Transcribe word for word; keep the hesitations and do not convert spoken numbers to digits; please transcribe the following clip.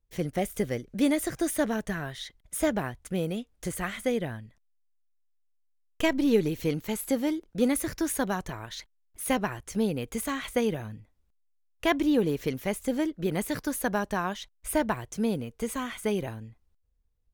في الفستيفال بنسخته السبعة عشر سبعة ثمانية تسعة حزيران. كابريولي فيلم فستيفال بنسخته السبعة عشر سبعة ثمانية تسعة حزيران. كابريولي فيلم فستيفال بنسخته السبعة عشر سبعة ثمانية تسعة حزيران.